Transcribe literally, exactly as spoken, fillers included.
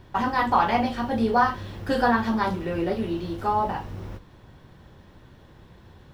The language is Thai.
ทำงานต่อได้ไหมคะพอดีว่าคือกำลังทำงานอยู่เลยแล้วอยู่ดีๆก็แบบ